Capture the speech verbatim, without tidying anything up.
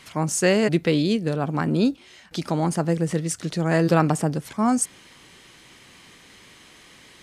français du pays, de l'Armanie, qui commence avec le service culturel de l'ambassade de France.